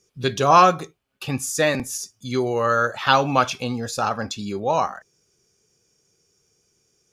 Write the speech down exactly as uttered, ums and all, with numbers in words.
the dog can sense your how much in your sovereignty you are.